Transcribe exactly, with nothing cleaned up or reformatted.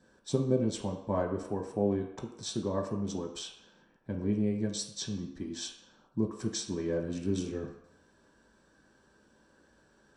Some minutes went by before Foley took the cigar from his lips and, leaning against the chimney-piece, looked fixedly at his visitor.